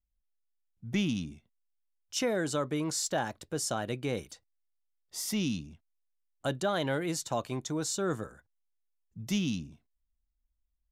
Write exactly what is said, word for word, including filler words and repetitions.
B. Chairs are being stacked beside a gate. C. A diner is talking to a server. D.